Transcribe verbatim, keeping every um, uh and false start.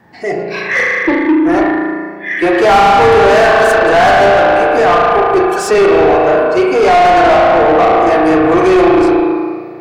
क्योंकि आपको जो है हमने समझाया था कि आपको पित्त से रोग होता है, ठीक है, याद अगर आपको होगा या मैं भूल गई हूँ